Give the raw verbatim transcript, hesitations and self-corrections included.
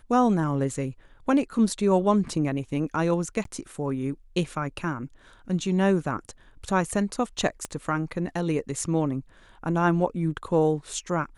Well now, Lizzie, when it comes to your wanting anything, I always get it for you, if I can, and you know that, but I sent off cheques to Frank and Elliot this morning, and I'm what you'd call strapped.